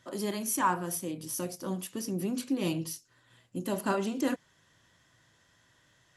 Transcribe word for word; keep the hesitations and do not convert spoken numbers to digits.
Eu gerenciava as redes, só que estão, tipo assim, vinte clientes. Então eu ficava o dia inteiro